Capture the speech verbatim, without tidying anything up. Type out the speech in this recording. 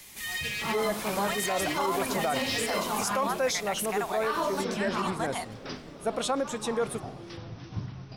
Informacji dla rozwoju gospodarki. Stąd też nasz nowy projekt, czyli Liderzy Biznesu. Zapraszamy przedsiębiorców